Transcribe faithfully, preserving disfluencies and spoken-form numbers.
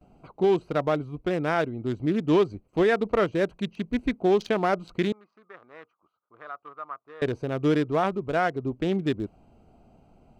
Marcou os trabalhos do plenário em dois mil e doze foi a do projeto que tipificou os chamados crimes cibernéticos. O relator da matéria, senador Eduardo Braga, do P M D B.